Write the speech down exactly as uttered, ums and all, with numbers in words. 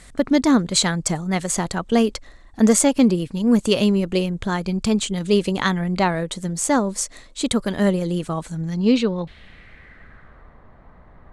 But Madame de Chantelle never sat up late, and the second evening, with the amiably implied intention of leaving Anna and Darrow to themselves, she took an earlier leave of them than usual.